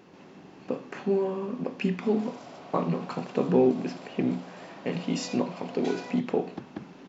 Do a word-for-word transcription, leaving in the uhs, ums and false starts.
But poor but people are not comfortable with him and he's not comfortable with people.